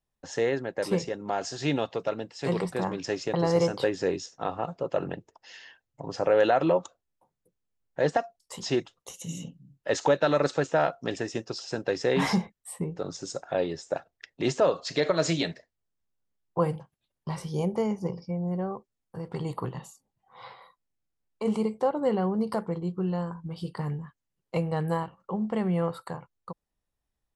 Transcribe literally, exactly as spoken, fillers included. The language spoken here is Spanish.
C es meterle Sí, cien más. Sí, no, totalmente el que seguro que es mil está a la seiscientos sesenta derecha. y seis Ajá, totalmente. Vamos a revelarlo. Ahí está. Sí, Sí, sí, sí, sí. escueta la respuesta, mil seiscientos sesenta y seis. Sí. Entonces, ahí está. Listo, sigue con la siguiente. Bueno, la siguiente es del género de películas. El director de la única película mexicana en ganar un premio Oscar